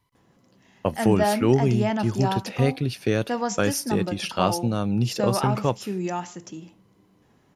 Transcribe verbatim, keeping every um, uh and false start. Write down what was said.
Obwohl Flori die Route täglich fährt, weiß der die Straßennamen nicht aus dem Kopf.